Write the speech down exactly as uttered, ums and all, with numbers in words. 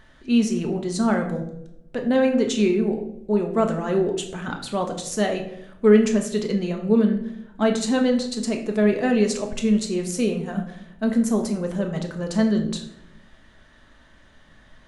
easy or desirable, but knowing that you, or your brother I ought perhaps rather to say, were interested in the young woman, I determined to take the very earliest opportunity of seeing her and consulting with her medical attendant.